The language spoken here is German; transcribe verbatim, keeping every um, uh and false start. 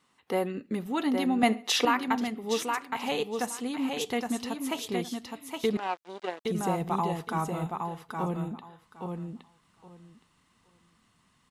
Denn mir wurde in Denn dem Moment schlagartig bewusst, hey, das Leben hey, stellt, das mir Leben tatsächlich stellt mir tatsächlich immer wieder dieselbe, immer wieder Aufgabe. dieselbe Aufgabe. Und, und, und